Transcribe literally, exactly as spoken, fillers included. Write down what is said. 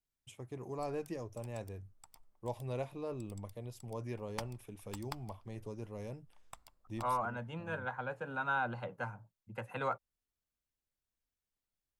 مش فاكر اولى اعدادي او تانية اعدادي. رحنا رحلة لمكان اسمه وادي الريان في الفيوم، محمية وادي الريان دي اه، انا بصراحة. دي من الرحلات اللي انا لحقتها، دي كانت حلوه.